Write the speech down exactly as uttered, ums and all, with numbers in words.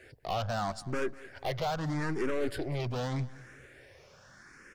our house. But I got it in. It only took me a day.